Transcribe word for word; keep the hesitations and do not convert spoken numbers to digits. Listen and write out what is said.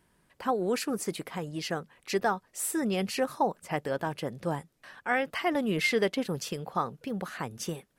他无数次去看医生，直到四年之后才得到诊断。而泰勒女士的这种情况并不罕见，